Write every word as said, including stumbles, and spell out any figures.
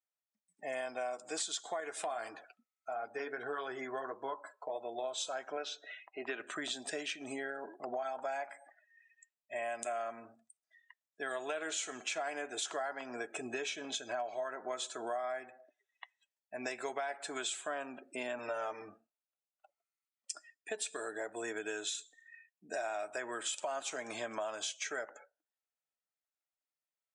And uh, this is quite a find. Uh, David Hurley, he wrote a book called The Lost Cyclist. He did a presentation here a while back. And um, there are letters from China describing the conditions and how hard it was to ride. And they go back to his friend in um, Pittsburgh, I believe it is. Uh, they were sponsoring him on his trip.